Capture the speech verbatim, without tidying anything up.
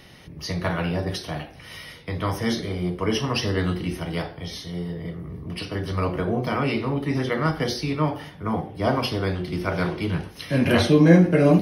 se encargaría de extraer. Entonces, eh, por eso no se deben de utilizar ya. Es, eh, muchos clientes me lo preguntan, oye, ¿no utilizas drenajes? Sí, no. No, ya no se deben de utilizar de rutina. En resumen, perdón,